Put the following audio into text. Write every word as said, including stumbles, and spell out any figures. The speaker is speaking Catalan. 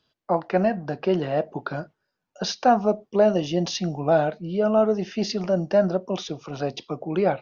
El Canet d'aquella època estava ple de gent singular i alhora difícil d'entendre pel seu fraseig peculiar.